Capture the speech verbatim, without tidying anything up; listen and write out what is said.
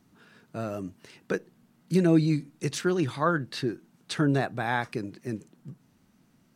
Um, but, you know, you it's really hard to turn that back and, and